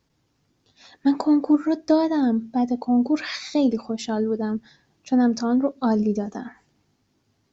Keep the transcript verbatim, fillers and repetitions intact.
من کنکور رو دادم. بعد کنکور خیلی خوشحال بودم چون امتحان رو عالی دادم.